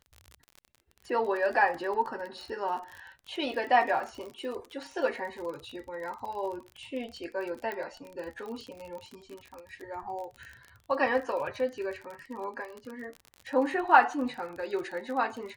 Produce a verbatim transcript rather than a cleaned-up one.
就我有感觉，我可能去了去一个代表性，就就四个城市我有去过，然后去几个有代表性的中型那种新兴城市，然后我感觉走了这几个城市，我感觉就是城市化进程的有城市化进程